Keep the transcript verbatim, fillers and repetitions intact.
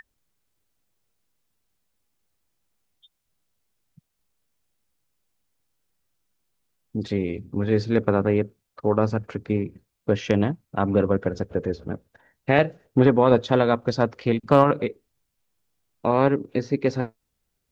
जी, मुझे इसलिए पता था ये थोड़ा सा ट्रिकी क्वेश्चन है, आप गड़बड़ कर सकते थे इसमें। खैर, मुझे बहुत अच्छा लगा आपके साथ खेलकर, और और इसी के साथ